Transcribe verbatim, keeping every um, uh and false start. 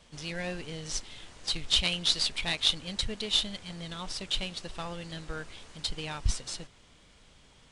Zero is to change the subtraction into addition, and then also change the following number into the opposite. So